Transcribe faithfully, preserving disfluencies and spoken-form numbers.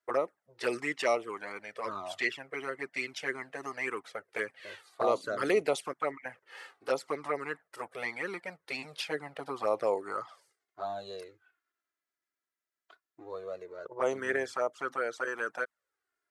थोड़ा जल्दी चार्ज हो जाए, नहीं तो आप हाँ स्टेशन पे जाके तीन छह घंटे तो नहीं रुक सकते। मतलब फास्ट भले ही चार्जिंग। दस पंद्रह मिनट दस पंद्रह मिनट रुक लेंगे, लेकिन तीन छह घंटे तो ज्यादा हो गया। हाँ ये वही वाली बात। तो भाई मेरे हम्म, हिसाब से तो ऐसा ही रहता है।